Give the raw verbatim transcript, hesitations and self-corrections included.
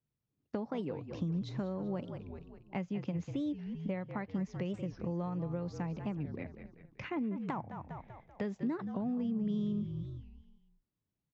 都会有停车位。As you can see, there are parking spaces along the roadside everywhere. 看到 does not only mean